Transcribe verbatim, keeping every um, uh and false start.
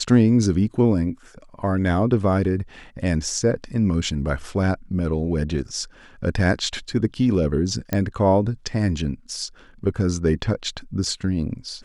strings of equal length are now divided and set in motion by flat metal wedges attached to the key levers and called tangents because they touched the strings.